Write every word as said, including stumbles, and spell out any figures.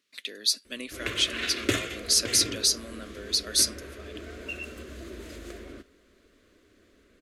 Many fractions involving sexagesimal numbers are simplified.